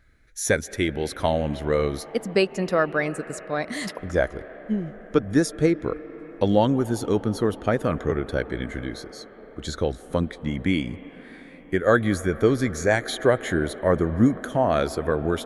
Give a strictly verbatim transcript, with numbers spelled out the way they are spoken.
Sets tables, columns, rows. It's baked into our brains at this point. Exactly. Mm. But this paper, along with this open source Python prototype it introduces, which is called FuncDB, it argues that those exact structures are the root cause of our worst